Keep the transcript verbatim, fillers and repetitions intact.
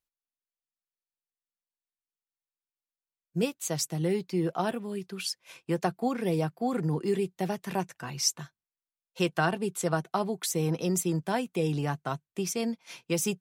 Metsästä löytyy arvoitus, jota Kurre ja Kurnu yrittävät ratkaista. He tarvitsevat avukseen ensin taiteilija Tattisen ja sitten